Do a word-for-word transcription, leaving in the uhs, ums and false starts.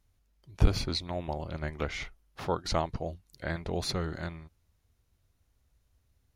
This is normal in English, for example, and also in